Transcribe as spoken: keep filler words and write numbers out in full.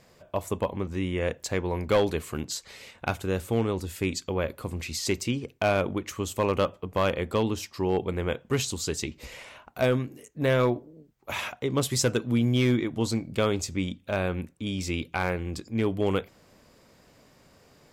off the bottom of the uh, table on goal difference after their four nil defeat away at Coventry City, uh, which was followed up by a goalless draw when they met Bristol City. Um, now, it must be said that we knew it wasn't going to be um, easy, and Neil Warnock